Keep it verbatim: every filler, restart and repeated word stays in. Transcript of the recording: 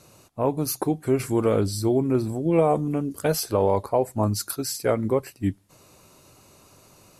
August Kuppisch wurde als Sohn des wohlhabenden Breslauer Kaufmanns Christian Gottlieb